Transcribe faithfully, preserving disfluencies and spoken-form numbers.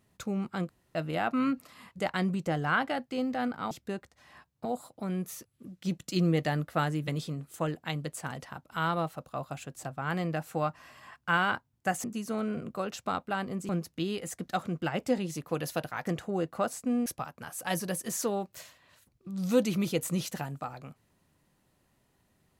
Eigentum erwerben. Der Anbieter lagert den dann auch, birgt auch und gibt ihn mir dann quasi, wenn ich ihn voll einbezahlt habe. Aber Verbraucherschützer warnen davor, a, dass die so einen Goldsparplan in sich und b, es gibt auch ein Pleiterisiko des Vertrags und hohe Kosten des Partners. Also das ist so, würde ich mich jetzt nicht dran wagen.